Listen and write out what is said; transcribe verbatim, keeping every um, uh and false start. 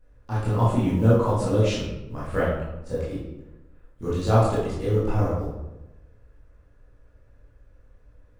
"I can offer you no consolation, my friend," said he. "Your disaster is irreparable."